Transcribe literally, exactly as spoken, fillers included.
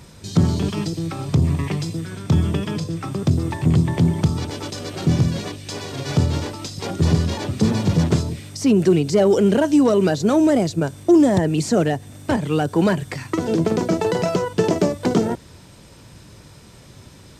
Sintonitzeu Ràdio El Masnou Maresme, una emissora per la comarca.